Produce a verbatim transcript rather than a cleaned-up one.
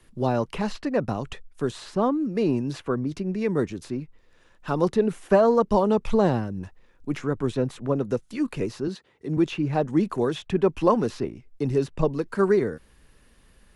While casting about for some means for meeting the emergency, Hamilton fell upon a plan which represents one of the few cases in which he had recourse to diplomacy in his public career.